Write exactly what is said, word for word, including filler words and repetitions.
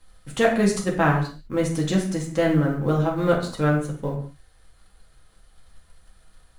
If Jack goes to the bad, Mister Justice Denman will have much to answer for.